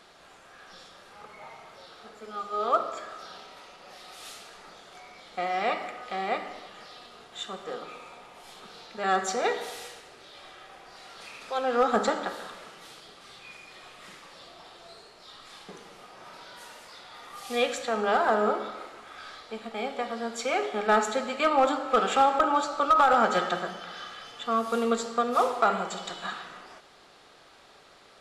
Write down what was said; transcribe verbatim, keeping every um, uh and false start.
এক এক সতেরো দেওয়া আছে পনেরো হাজার টাকা। নেক্সট আমরা আরো এখানে দেখা যাচ্ছে লাস্টের দিকে মজুত পণ্য সমাপনী মজুত পণ্য বারো হাজার টাকা, সমাপনী মজুত পণ্য বারো হাজার টাকা।